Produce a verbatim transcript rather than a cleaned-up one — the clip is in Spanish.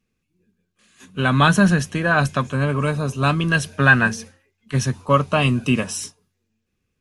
La masa se estira hasta obtener gruesas láminas planas, que se corta en tiras.